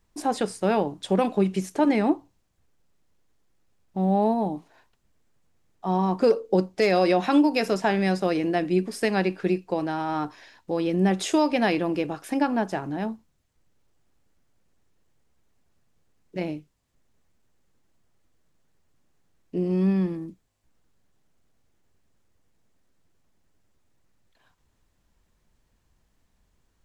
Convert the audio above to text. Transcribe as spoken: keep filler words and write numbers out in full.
사셨어요? 저랑 거의 비슷하네요. 어, 아, 그, 어때요? 여, 한국에서 살면서 옛날 미국 생활이 그립거나, 뭐 옛날 추억이나 이런 게 막 생각나지 않아요? 네. 음,